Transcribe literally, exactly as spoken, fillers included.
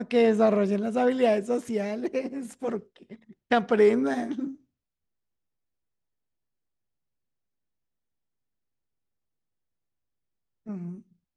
que desarrollen las habilidades sociales, porque que aprendan. Ujú.